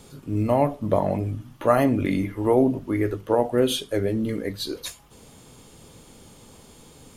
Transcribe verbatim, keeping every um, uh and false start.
Northbound Brimley Road where the Progress Avenue exits.